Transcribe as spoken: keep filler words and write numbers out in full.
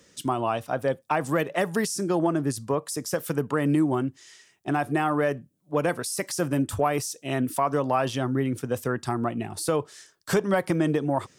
my life. I've I've read every single one of his books except for the brand new one. And I've now read whatever, six of them twice. And Father Elijah, I'm reading for the third time right now. So couldn't recommend it more.